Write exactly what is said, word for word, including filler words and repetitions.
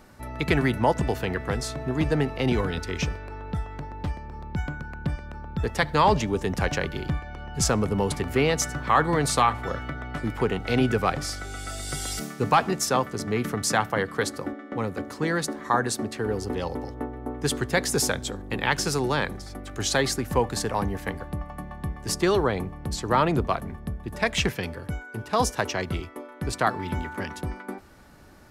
It can read multiple fingerprints and read them in any orientation. The technology within Touch I D is some of the most advanced hardware and software we put in any device. The button itself is made from sapphire crystal, one of the clearest, hardest materials available. This protects the sensor and acts as a lens to precisely focus it on your finger. The steel ring surrounding the button detects your finger and tells Touch I D to start reading your print.